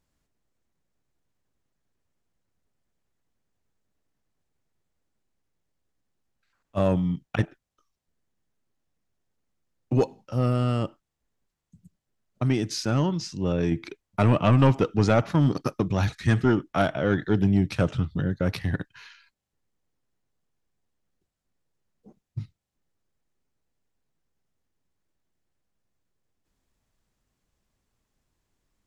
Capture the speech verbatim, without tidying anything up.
Um, I well, uh, I mean, it sounds like I don't I don't know if that was that from a Black Panther I, or, or the new Captain America. I can't.